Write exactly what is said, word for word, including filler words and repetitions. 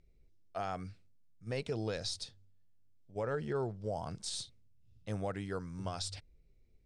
um, make a list. What are your wants and what are your must-haves?